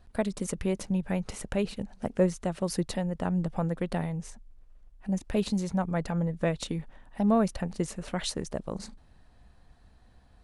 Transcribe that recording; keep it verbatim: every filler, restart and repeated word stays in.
Predators appear to me by anticipation, like those devils who turn the damned upon the gridirons. And as patience is not my dominant virtue, I am always tempted to thrash those devils.